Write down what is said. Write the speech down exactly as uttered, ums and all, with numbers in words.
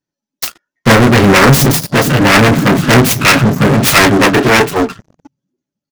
Darüber hinaus ist das Erlernen von Fremdsprachen von entscheidender Bedeutung.